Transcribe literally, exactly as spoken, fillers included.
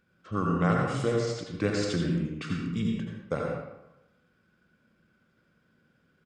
her manifest destiny to eat them.